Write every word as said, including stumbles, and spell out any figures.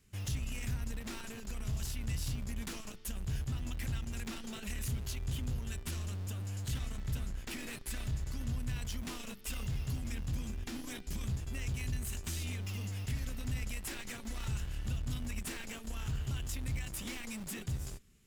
지혜 하늘에 말을 걸어 신의 시비를 걸었던 막막한 앞날에 막말해 솔직히 몰래 떨었던 철없던 그랬던 꿈은 아주 멀었던 꿈일 뿐 무일 뿐 내게는 사치일 뿐 그래도 내게 다가와 넌, 넌 내게 다가와 마치 내가 태양인 듯